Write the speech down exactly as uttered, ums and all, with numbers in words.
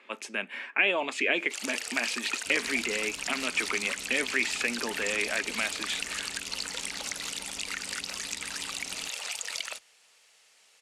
What's then? I honestly, I get me messaged every day. I'm not joking you. Every single day I get messaged.